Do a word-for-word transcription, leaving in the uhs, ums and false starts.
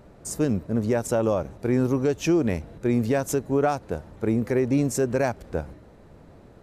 sfânt în viața lor, prin rugăciune, prin viață curată, prin credință dreaptă.